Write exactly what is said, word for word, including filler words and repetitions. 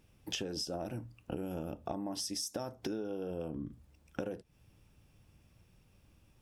Cezar, am asistat